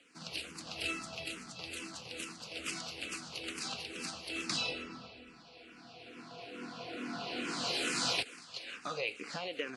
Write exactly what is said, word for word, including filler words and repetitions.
Okay, you're kind of done